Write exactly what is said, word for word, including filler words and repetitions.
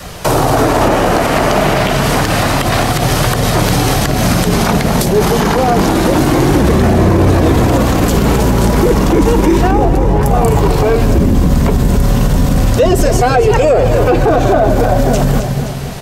This is how you do it.